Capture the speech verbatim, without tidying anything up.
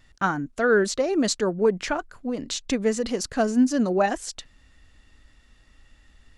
On Thursday, Mister Woodchuck went to visit his cousins in the West.